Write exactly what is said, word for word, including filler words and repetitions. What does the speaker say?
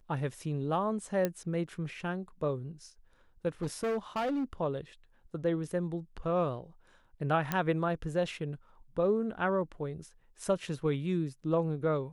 I have seen lance heads made from shank bones that were so highly polished that they resembled pearl, and I have in my possession bone arrow points such as were used long ago